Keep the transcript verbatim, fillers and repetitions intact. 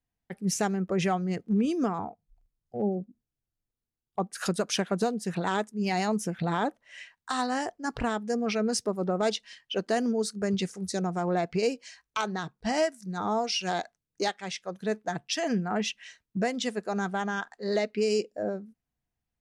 takim samym poziomie, mimo u, odchodzo, przechodzących lat, mijających lat, ale naprawdę możemy spowodować, że ten mózg będzie funkcjonował lepiej, a na pewno, że jakaś konkretna czynność będzie wykonywana lepiej